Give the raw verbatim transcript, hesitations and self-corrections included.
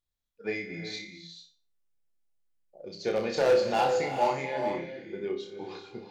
três. Geralmente elas nascem e morrem ali, entendeu? Tipo,